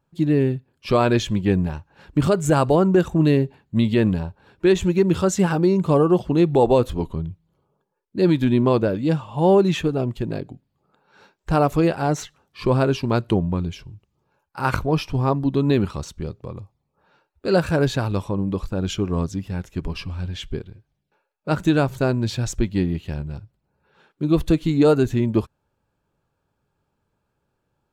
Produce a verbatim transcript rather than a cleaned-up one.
گیره، شوهرش میگه نه. میخواد زبان بخونه، میگه نه. بهش میگه میخواستی همه این کارا رو خونه بابات بکنی. نمیدونی مادر، یه حالی شدم که نگو. طرفای عصر شوهرش اومد دنبالشون. اخماش تو هم بود و نمیخواست بیاد بالا. بالاخره شهلا خانم دخترش رو راضی کرد که با شوهرش بره. وقتی رفتن نشست به گریه کردن. میگفت تو که یادت این دختر